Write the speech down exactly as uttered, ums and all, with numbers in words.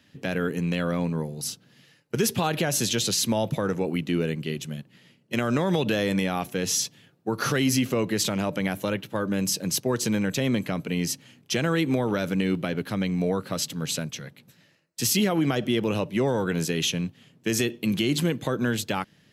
better in their own roles. But this podcast is just a small part of what we do at Engagement. In our normal day in the office, we're crazy focused on helping athletic departments and sports and entertainment companies generate more revenue by becoming more customer-centric. To see how we might be able to help your organization, visit engagement partners dot com.